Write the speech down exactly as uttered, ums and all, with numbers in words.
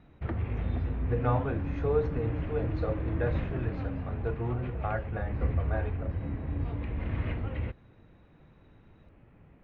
The novel shows the influence of industrialism on the rural heartland of America.